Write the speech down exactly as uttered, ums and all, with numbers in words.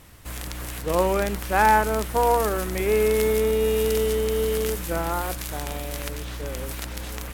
Go inside of for me, the